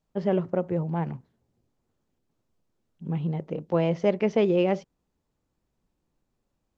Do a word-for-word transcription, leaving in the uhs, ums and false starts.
o sea, los propios humanos. Imagínate, puede ser que se llegue a